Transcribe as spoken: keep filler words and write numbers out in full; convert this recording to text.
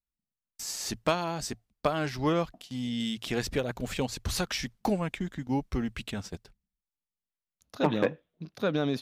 c'est pas, c'est pas un joueur qui, qui respire la confiance. C'est pour ça que je suis convaincu qu'Hugo peut lui piquer un set. Très bien, Parfait. Très bien, messieurs.